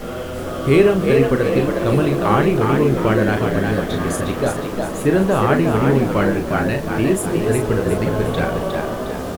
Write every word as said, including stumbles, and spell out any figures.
ஹேராம் திரைப்படத்தில் கமலின் ஆடி வடிவமைப்பாளராக பணியாற்றிய சரிகா சிறந்த ஆடி வடிவமைப்பாளருக்கான தேசிய திரைப்பட விருதை பெற்றார்.